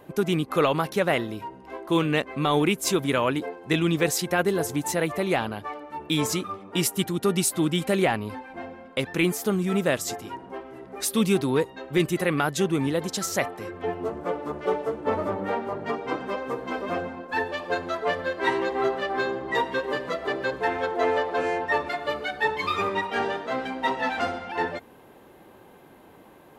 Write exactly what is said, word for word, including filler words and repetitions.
di Niccolò Machiavelli con Maurizio Viroli dell'Università della Svizzera Italiana, I S I, Istituto di Studi Italiani, e Princeton University. Studio due, ventitré maggio duemiladiciassette.